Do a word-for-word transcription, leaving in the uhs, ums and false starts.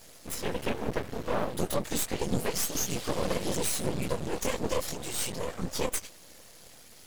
D'autant plus que les nouvelles souches du coronavirus venues d'Angleterre ou d'Afrique du Sud inquiètent.